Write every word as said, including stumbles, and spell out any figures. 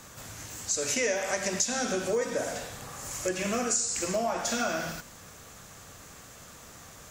So here I can turn to avoid that. But you notice the more I turn,